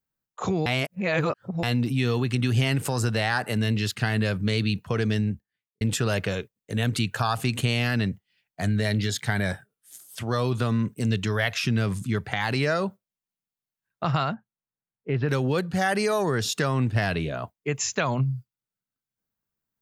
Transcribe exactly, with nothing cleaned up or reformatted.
Cool. I, yeah. And, you know, we can do handfuls of that and then just kind of maybe put them in into like a an empty coffee can and and then just kind of throw them in the direction of your patio. Uh-huh. Is it a wood patio or a stone patio? It's stone.